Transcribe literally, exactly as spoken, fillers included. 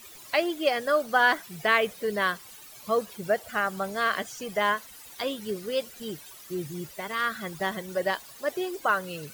ꯑꯩꯒꯤ ꯑꯅꯧꯕ ꯗꯥꯏꯠꯇꯨꯅ ꯍꯧꯈꯤꯕ ꯊꯥ ꯃꯉꯥ ꯑꯁꯤꯗ ꯑꯩꯒꯤ ꯋꯦꯠꯀꯤ ꯀꯦꯖꯤ ꯇꯔꯥ ꯍꯟꯊꯍꯟꯕꯗ ꯃꯇꯦꯡ ꯄꯥꯡꯉꯤ꯫